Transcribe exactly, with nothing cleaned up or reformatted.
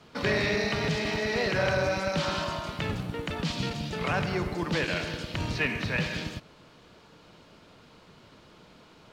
Ràdio Corbera, cent set.